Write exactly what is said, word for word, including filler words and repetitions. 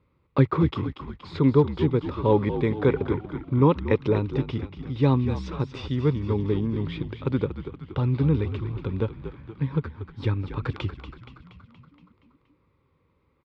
ꯑꯩꯈꯣꯏꯒꯤ ꯁꯨꯡꯗꯣꯛꯇ꯭ꯔꯤꯕ ꯊꯥꯎꯒꯤ ꯇꯦꯡꯀꯔ ꯑꯗꯨ ꯅꯣꯔꯊ ꯑꯦꯠꯂꯥꯟꯇꯤꯛꯀꯤ ꯌꯥꯝꯅ ꯁꯥꯊꯤꯕ ꯅꯣꯡꯂꯩ-ꯅꯨꯡꯁꯤꯠ ꯑꯗꯨꯗ ꯄꯟꯗꯨꯅ ꯂꯩꯈꯤꯕ ꯃꯇꯝꯗ ꯑꯩꯍꯥꯛ ꯌꯥꯝꯅ ꯄꯥꯈꯠꯈꯤ ꯫